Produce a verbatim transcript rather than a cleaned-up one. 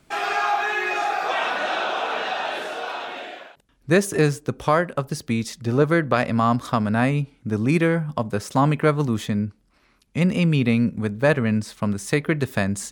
This is the part of the speech delivered by Imam Khamenei, the leader of the Islamic Revolution, in a meeting with veterans from the Sacred Defense